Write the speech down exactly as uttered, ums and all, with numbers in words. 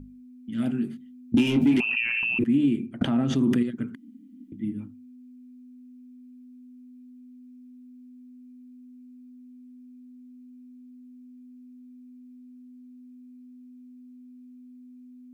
यार डीएपी भी अठारह सौ रुपए या कट्टे का।